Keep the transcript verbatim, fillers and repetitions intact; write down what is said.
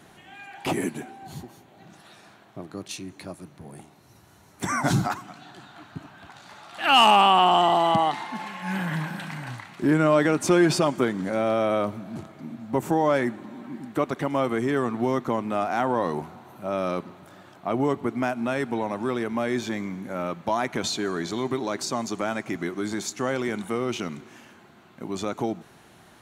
Kid. I've got you covered, boy. Oh. You know, I got to tell you something. Uh, before I got to come over here and work on uh, Arrow, uh, I worked with Matt Nable on a really amazing uh, biker series, a little bit like Sons of Anarchy, but it was the Australian version. It was uh, called